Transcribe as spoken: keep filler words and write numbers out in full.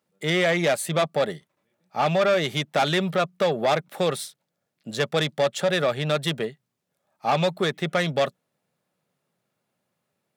A I ଆସିବା ପରେ ଆମର ଏହି ତାଲିମପ୍ରାପ୍ତ ୱାର୍କଫୋର୍ସ ଯେପରି ପଛରେ ରହି ନଯିବେ, ଆମକୁ ଏଥିପାଇଁ ବର୍